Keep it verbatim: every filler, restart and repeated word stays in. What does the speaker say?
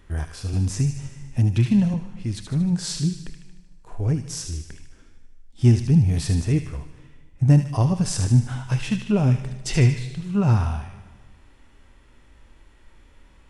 Your Excellency, and do you know, he is growing sleepy, quite sleepy. He has been here since April, and then all of a sudden I should like a taste of life.